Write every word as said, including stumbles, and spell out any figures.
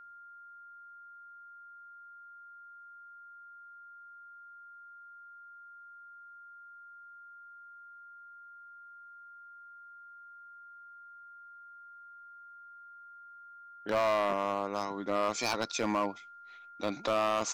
يا لهوي، ده في حاجات ياما أوي. ده انت